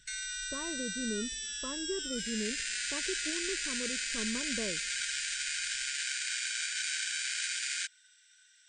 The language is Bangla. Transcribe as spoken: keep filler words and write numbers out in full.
তার রেজিমেন্ট, পাঞ্জাব রেজিমেন্ট, তাকে পূর্ণ সামরিক সম্মান দেয়।